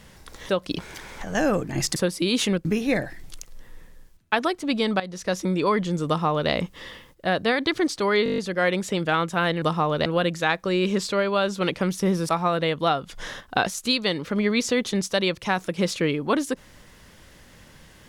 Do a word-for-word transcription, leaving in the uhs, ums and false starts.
Silke. Hello, nice to association with be here. I'd like to begin by discussing the origins of the holiday. Uh, there are different stories regarding Saint Valentine and the holiday and what exactly his story was when it comes to his a holiday of love. Uh, Stephen, from your research and study of Catholic history, what is the